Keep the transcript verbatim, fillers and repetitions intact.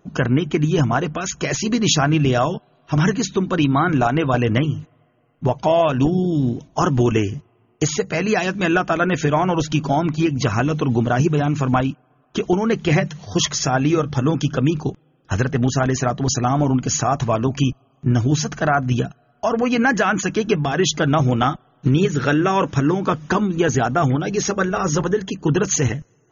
करने के लिए हमारे पास कैसी भी निशानी ले आओ, हम हरगिज़ तुम पर ईमान लाने वाले नहीं। वक़ालू, और बोले। इससे पहली आयत में अल्लाह ताला ने फिरौन और उसकी कौम की एक जहालत और गुमराही बयान फरमाई कि उन्होंने कहत, खुश्क साली और फलों की कमी को हजरत मूसा अलैहिस्सलातु वस्सलाम और उनके साथ वालों की नहूसत करार दिया, और वो ये न जान सके कि बारिश का न होना, नीज गल्ला और फलों का कम या ज्यादा होना, ये सब अल्लाह अज़्ज़ व जल की कुदरत से है।